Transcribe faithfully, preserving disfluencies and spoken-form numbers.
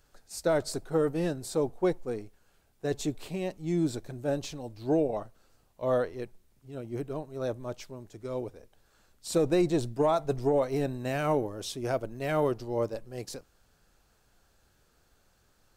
starts to curve in so quickly that you can't use a conventional drawer, or it, you know, you don't really have much room to go with it. So they just brought the drawer in narrower, so you have a narrower drawer that makes it